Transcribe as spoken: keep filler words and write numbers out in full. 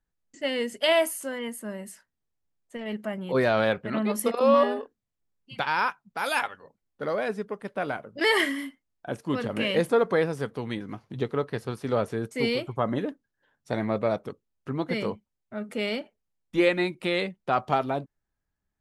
Se- Eso, eso, eso. Se ve el Oye, pañito. a ver, primero Pero que no sé cómo. todo, está, está largo. Te lo voy a decir porque está largo. ¿Por Escúchame, qué? esto lo puedes hacer tú misma. Yo creo que eso si lo haces tú con tu Sí, familia, sale más barato. Primero que todo, sí. Ok. tienen que taparla